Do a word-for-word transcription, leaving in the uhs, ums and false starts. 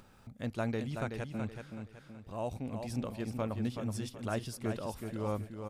entlang der Lieferketten brauchen und die sind auf jeden Fall noch nicht in Sicht. Gleiches gilt auch für